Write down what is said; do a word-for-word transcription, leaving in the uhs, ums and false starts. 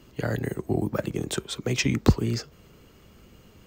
You already know what we about to get into. So make sure you please